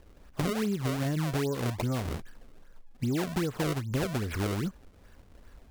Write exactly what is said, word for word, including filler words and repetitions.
I'll leave the end door ajar. You won't be afraid of burglars, will you?